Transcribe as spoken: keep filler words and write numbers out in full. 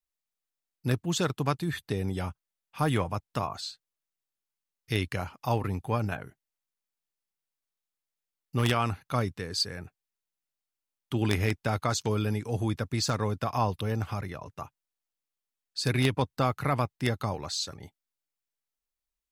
Ne pusertuvat yhteen ja hajoavat taas. Eikä aurinkoa näy. Nojaan kaiteeseen. Tuuli heittää kasvoilleni ohuita pisaroita aaltojen harjalta. Se riepottaa kravattia kaulassani.